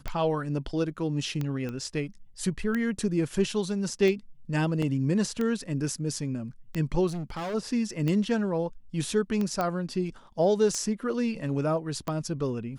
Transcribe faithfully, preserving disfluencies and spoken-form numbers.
power in the political machinery of the state, superior to the officials in the state, nominating ministers and dismissing them, imposing policies and, in general, usurping sovereignty, all this secretly and without responsibility.